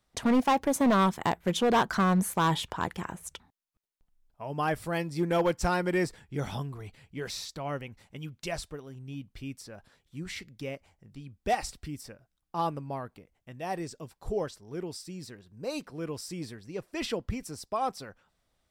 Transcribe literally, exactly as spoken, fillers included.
twenty-five percent off at ritual.com slash podcast. Oh, my friends, you know what time it is. You're hungry, you're starving, and you desperately need pizza. You should get the best pizza on the market, and that is, of course, Little Caesars. Make Little Caesars the official pizza sponsor